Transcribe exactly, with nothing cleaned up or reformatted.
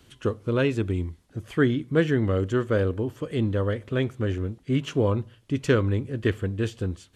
struck the laser beam. And three measuring modes are available for indirect length measurement, each one determining a different distance.